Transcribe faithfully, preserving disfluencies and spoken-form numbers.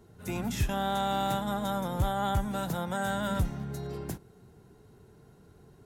دیم شم به همه